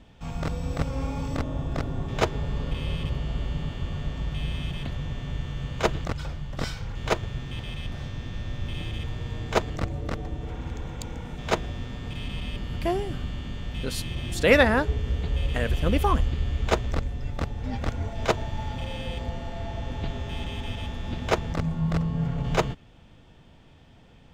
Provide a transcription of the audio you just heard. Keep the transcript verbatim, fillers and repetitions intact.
Okay. Just stay there, and everything will be fine.